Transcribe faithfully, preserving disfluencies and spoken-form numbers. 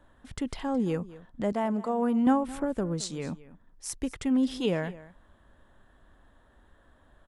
to tell you that I am going no further with you. Speak to me here.